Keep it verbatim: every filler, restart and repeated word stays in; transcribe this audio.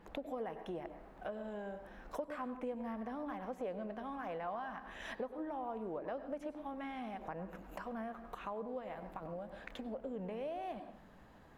ทุกคนแหละเกลียดเออเขาทำเตรียมงานมาตั้งเท่าไหร่แล้วเขาเสียเงินมาตั้งเท่าไหร่แล้วอะแล้วเขารออยู่แล้วไม่ใช่พ่อแม่ขวัญเท่านั้นเขาด้วยอะฝั่งนู้นคิดถึงคนอื่นเด้